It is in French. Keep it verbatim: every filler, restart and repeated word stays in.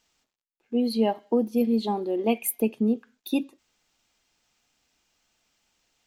Plusieurs hauts dirigeants de l'ex-Technip quittent.